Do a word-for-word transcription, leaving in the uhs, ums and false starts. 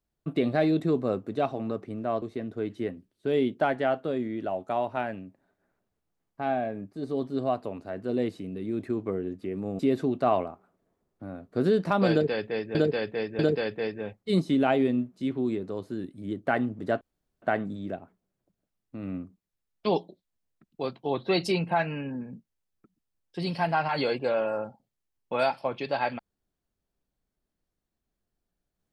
点开 YouTube 比较红的频道都先推荐，所以大家对于老高和和自说自话总裁这类型的 YouTuber 的节目接触到了，嗯，可是他们的对对对对对对对对对对信息来源几乎也都是以单比较单一啦，嗯，我我我最近看最近看他他有一个我我觉得还蛮。